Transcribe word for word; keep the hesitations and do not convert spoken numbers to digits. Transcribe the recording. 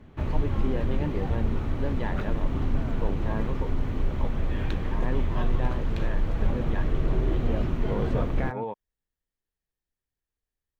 เข้าไปเคลียร์ไม่งั้นเดี๋ยวมันเรื่องใหญ่แล้วแบบส่งงานก็ส่งออกให้ลูกค้าไม่ได้ใช่ไหมเป็นเรื่องใหญ่โดยส่วนกลาง